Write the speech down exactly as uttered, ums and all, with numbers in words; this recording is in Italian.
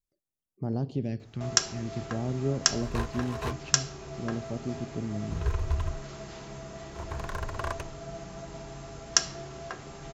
Ma Lucky Vector è antiquario alla cantina faccia, ne hanno fatti in tutto il mondo.